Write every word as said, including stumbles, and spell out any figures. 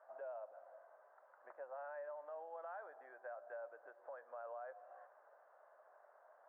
Dub, because I don't know what I would do without Dub at this point in my life.